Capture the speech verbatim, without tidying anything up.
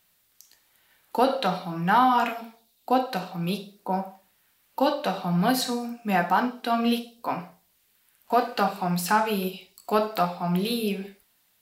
Kotoh om naaru, kotoh om ikku, kotoh om mõsu, miä pantu om likku. Kotoh om savi, kotoh om liiv.